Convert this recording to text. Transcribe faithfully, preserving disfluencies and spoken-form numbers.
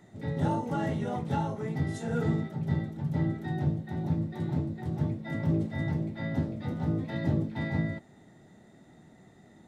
Know where you're going to.